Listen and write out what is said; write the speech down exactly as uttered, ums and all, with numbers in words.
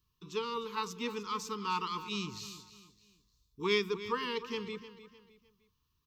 Dajjal has given us a matter of ease, where the prayer can be